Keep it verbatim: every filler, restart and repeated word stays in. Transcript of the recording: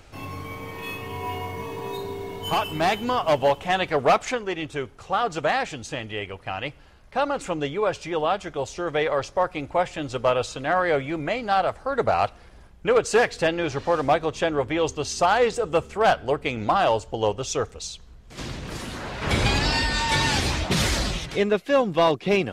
Hot magma, a volcanic eruption leading to clouds of ash in San Diego County. Comments from the U S Geological Survey are sparking questions about a scenario you may not have heard about. New at six, ten News reporter Michael Chen reveals the size of the threat lurking miles below the surface. In the film Volcano,